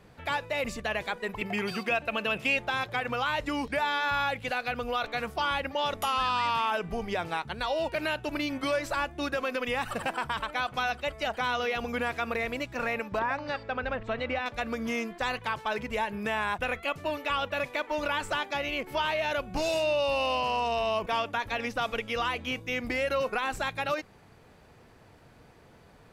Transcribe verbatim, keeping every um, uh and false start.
Kapten, di situ ada kapten tim biru juga, teman-teman. Kita akan melaju dan kita akan mengeluarkan Find Mortal. Boom, ya nggak kena. Oh, kena tuh meninggal satu, teman-teman ya. Kapal kecil. Kalau yang menggunakan meriam ini keren banget, teman-teman. Soalnya dia akan mengincar kapal gitu ya. Nah, terkepung kau, terkepung. Rasakan ini. Fire, boom. Kau tak akan bisa pergi lagi, tim biru. Rasakan. Oh,